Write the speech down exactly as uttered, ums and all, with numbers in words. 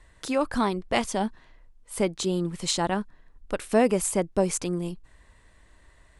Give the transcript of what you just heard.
"Your kind better," said Jean with a shudder, but Fergus said boastingly,